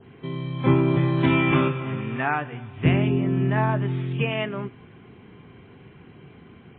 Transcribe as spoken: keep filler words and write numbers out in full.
Another day, another scandal.